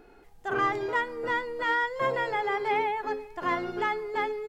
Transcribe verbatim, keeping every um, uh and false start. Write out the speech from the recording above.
Tra la la la la la la la la, tra la la